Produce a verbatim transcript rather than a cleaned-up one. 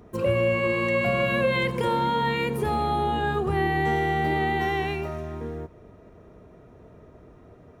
Spirit guides our way.